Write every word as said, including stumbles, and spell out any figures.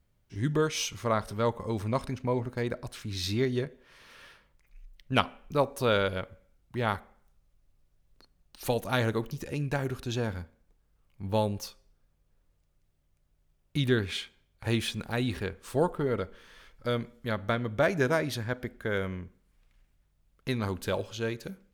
Hubers vraagt welke overnachtingsmogelijkheden adviseer je? Nou, dat uh, ja, valt eigenlijk ook niet eenduidig te zeggen. Want ieders heeft zijn eigen voorkeuren. Um, ja, bij mijn beide reizen heb ik um, in een hotel gezeten.